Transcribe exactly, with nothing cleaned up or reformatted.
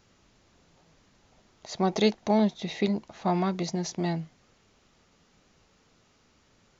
смотреть полностью фильм фома бизнесмен